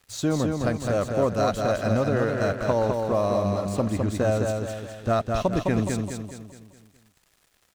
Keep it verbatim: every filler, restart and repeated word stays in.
Sumer, thanks uh, for that. Uh, another uh, call from somebody who says that publicans